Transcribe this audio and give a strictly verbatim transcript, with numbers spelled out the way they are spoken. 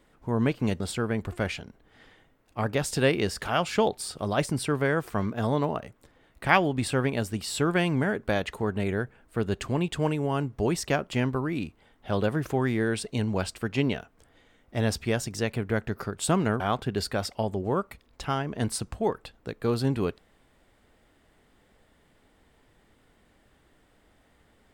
who are making it in the surveying profession. Our guest today is Kyle Schultz, a licensed surveyor from Illinois. Kyle will be serving as the Surveying Merit Badge Coordinator for the twenty twenty-one Boy Scout Jamboree, held every four years in West Virginia. N S P S Executive Director Kurt Sumner out to discuss all the work, time, and support that goes into it.